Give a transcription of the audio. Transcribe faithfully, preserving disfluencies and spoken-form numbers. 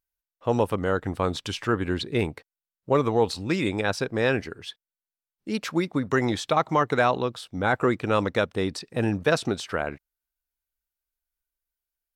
Home of American Funds Distributors, Incorporated, one of the world's leading asset managers. Each week, we bring you stock market outlooks, macroeconomic updates, and investment strategies